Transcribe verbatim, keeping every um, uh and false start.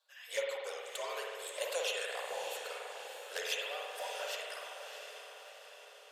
Jako byl toaletní etažér a pohovka, ležela ona žena.